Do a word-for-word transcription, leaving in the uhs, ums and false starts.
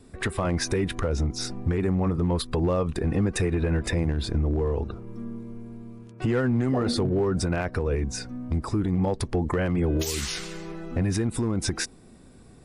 electrifying stage presence made him one of the most beloved and imitated entertainers in the world. He earned numerous awards and accolades, including multiple Grammy Awards, and his influence extended